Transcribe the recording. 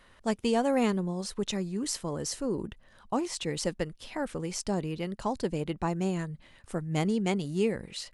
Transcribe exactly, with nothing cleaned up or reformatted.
Like the other animals which are useful as food, oysters have been carefully studied and cultivated by man for many, many years.